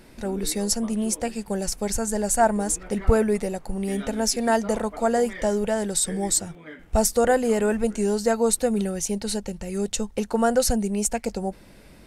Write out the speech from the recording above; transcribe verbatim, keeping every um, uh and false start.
Revolución sandinista que con las fuerzas de las armas, del pueblo y de la comunidad internacional derrocó a la dictadura de los Somoza. Pastora lideró el veintidós de agosto de mil novecientos setenta y ocho el comando sandinista que tomó